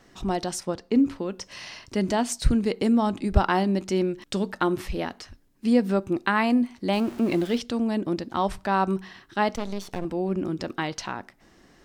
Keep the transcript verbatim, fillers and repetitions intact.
Nochmal das Wort Input, denn das tun wir immer und überall mit dem Druck am Pferd. Wir wirken ein, lenken in Richtungen und in Aufgaben, reiterlich am Boden und im Alltag.